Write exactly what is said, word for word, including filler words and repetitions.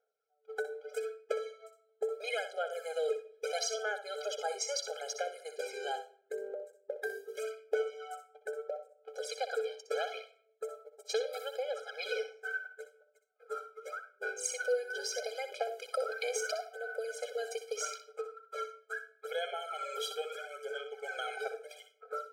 Mira a tu alrededor, personas de otros países por las calles de tu ciudad. Pues sí que ha cambiado este barrio. Sí, es lo que es, familia. Si puede cruzar el Atlántico, esto no puede ser más difícil. Vraiment, man,